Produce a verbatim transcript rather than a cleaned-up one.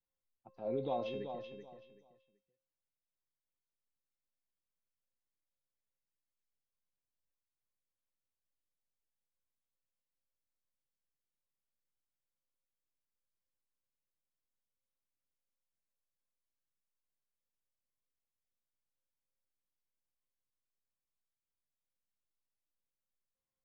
هتعرضه على شركات.